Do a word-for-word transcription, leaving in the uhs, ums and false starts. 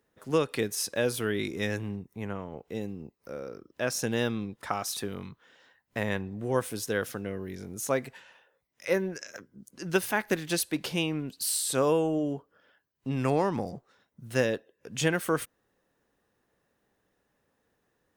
look, it's Ezri in, you know, in uh, S and M costume, and Worf is there for no reason. It's like, and the fact that it just became so normal that Jennifer